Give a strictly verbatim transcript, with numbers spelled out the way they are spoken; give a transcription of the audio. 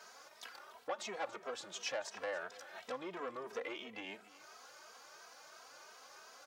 Once you have the person's chest bare, you'll need to remove the A E D